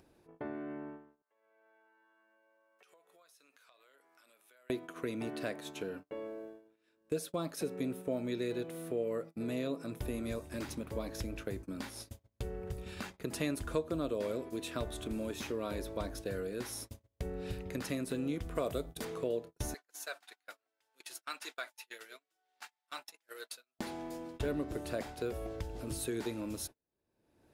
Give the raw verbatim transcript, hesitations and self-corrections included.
Turquoise in color and a very creamy texture. This wax has been formulated for male and female intimate waxing treatments. Contains coconut oil, which helps to moisturize waxed areas. Contains a new product called Cicaceptica, which is antibacterial, anti-irritant, dermoprotective and soothing on the skin.